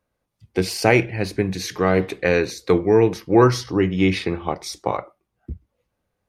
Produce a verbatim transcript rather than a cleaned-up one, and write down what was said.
The site has been described as "the world's worst radiation hotspot".